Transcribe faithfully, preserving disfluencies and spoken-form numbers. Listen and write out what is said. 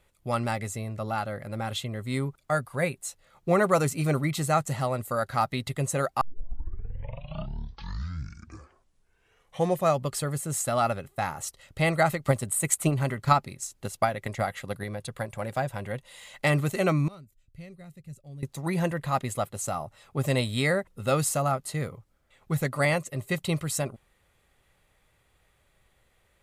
One Magazine, The Ladder, and the Mattachine Review are great. Warner Brothers even reaches out to Helen for a copy to consider... Homophile book services sell out of it fast. Pangraphic printed sixteen hundred copies, despite a contractual agreement to print twenty-five hundred, and within a month, Pangraphic has only three hundred copies left to sell. Within a year, those sell out too. With a grant and fifteen percent...